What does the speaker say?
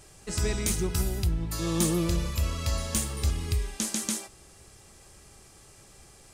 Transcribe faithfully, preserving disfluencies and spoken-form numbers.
mais feliz do mundo.